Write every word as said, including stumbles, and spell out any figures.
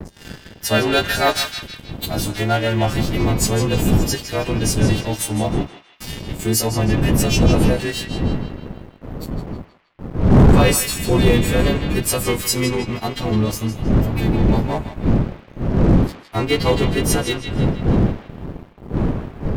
zweihundert Grad, also generell mache ich immer zweihundertfünfzig Grad und das werde ich auch so machen. Dafür ist auch meine Pizza schneller fertig. Heißt, Folie entfernen, Pizza fünfzehn Minuten antauen lassen. Mach mal. Angetaute Pizza in.